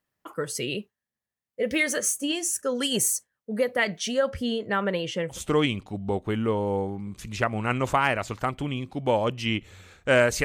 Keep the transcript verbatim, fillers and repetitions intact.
democracy, it appears that Steve Scalise will get that G O P nomination. Nostro incubo, quello diciamo un anno fa era soltanto un incubo, oggi eh, si